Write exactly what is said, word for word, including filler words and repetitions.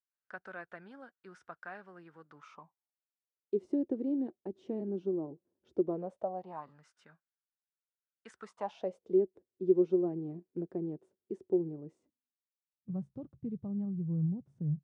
которая томила и успокаивала его душу. И все это время отчаянно желал, чтобы она стала реальностью. И спустя шесть лет его желание, наконец, исполнилось. Восторг переполнял его эмоции,